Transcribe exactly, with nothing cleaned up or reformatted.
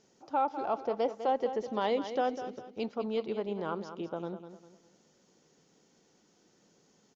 Tafel auf der Westseite des Meilensteins informiert über die Namensgeberin.